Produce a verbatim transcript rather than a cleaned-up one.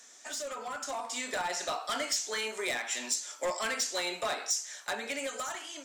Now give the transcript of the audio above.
episode, I want to talk to you guys about unexplained reactions or unexplained bites. I've been getting a lot of emails